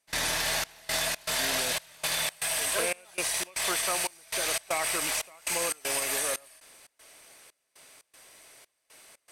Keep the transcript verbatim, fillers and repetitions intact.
And just look for someone that's got a stock, stock motor they want to get rid of.